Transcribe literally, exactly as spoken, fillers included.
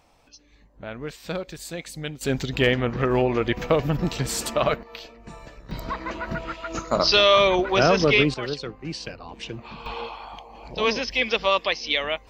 Man, we're thirty-six minutes into the game and we're already permanently stuck. So, was well, this game... There is a reset option. So was this game developed by Sierra?